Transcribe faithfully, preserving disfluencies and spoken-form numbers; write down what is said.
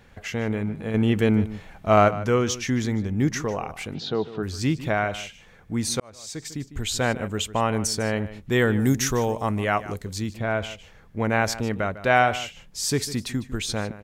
and, and even uh, those choosing the neutral option. So for Zcash, we saw sixty percent of respondents saying they are neutral on the outlook of Zcash. When asking about Dash, sixty-two percent